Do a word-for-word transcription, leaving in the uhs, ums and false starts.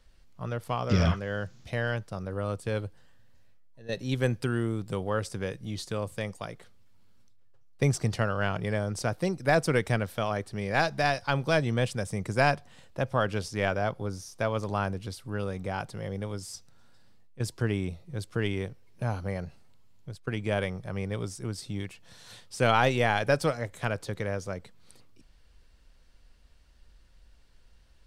on their father, yeah. on their parent, on their relative. And that even through the worst of it, you still think like things can turn around, you know? And so I think that's what it kind of felt like to me. That, that I'm glad you mentioned that scene. Cause that, that part just, yeah, that was, that was a line that just really got to me. I mean, it was, it was pretty, it was pretty, oh man, it was pretty gutting. I mean, it was, it was huge. So I, yeah, that's what I kind of took it as, like,